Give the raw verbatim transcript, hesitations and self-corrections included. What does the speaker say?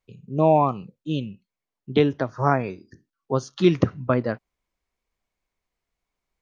No one in Deltaville was killed by the